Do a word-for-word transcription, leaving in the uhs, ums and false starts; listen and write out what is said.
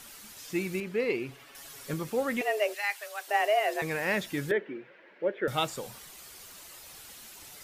C V B. And before we get into exactly what that is, I'm going to ask you, Vicki, what's your hustle?